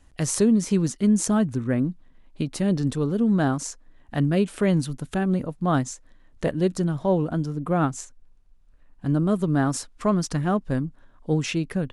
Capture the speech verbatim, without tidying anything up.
As soon as he was inside the ring, he turned into a little mouse and made friends with the family of mice that lived in a hole under the grass. And the mother mouse promised to help him all she could.